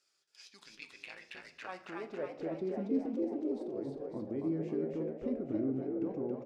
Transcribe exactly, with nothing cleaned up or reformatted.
You can be the character. Try creative activities and listen to stories on radio show dot paper balloon dot org.